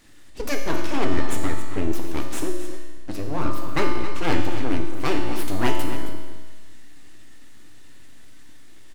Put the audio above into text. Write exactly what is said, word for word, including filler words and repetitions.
He did not care much about the Queen's affections, but he was very proud of having famous to write about.